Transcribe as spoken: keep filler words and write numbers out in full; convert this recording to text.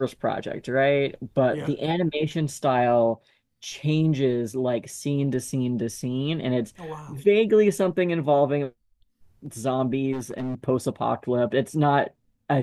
first project, right? But yeah. the animation style changes like scene to scene to scene, and it's oh, wow. vaguely something involving zombies and post-apocalypse. It's not a